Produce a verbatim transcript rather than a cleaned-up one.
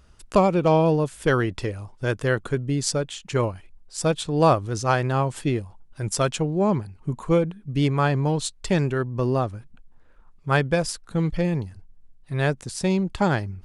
thought it all a fairy tale, that there could be such joy, such love as I now feel, and such a woman who could be my most tender beloved, my best companion, and at the same time